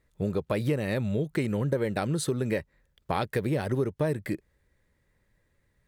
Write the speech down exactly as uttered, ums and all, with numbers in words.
உங்க பையன மூக்கை நோண்ட வேண்டாம்னு சொல்லுங்க. பாக்கவே அருவருப்பா இருக்கு.